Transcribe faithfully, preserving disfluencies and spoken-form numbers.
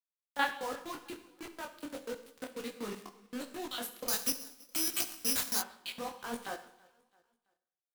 তার পরবর্তী পরিপ্রাপ্ত প্রতিষ্ঠাগুলি হল নতুন বাস্তবায়ন, এবং আজাদ।